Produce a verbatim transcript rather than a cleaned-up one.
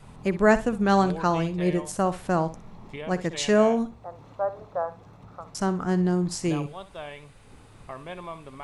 A breath of melancholy made itself felt, like a chill and sudden gust from some unknown sea. Now, one thing, our minimum